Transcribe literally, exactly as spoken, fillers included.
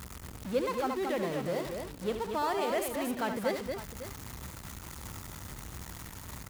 என்ன கம்ப்யூட்டர் இது? எப்ப பாரு எரர் ஸ்கிரீன் காட்டுது.